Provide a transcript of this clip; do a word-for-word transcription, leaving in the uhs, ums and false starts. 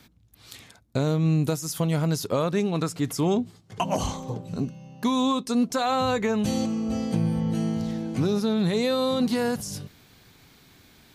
Ähm, das ist von Johannes Oerding und das geht so. Oh. An guten Tagen. Wir sind hier und jetzt.